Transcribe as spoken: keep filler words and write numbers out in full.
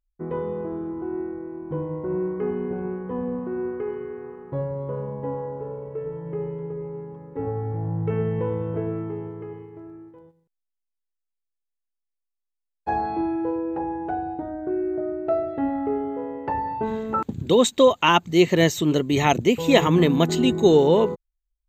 दोस्तों आप देख रहे हैं सुंदर बिहार। देखिए हमने मछली को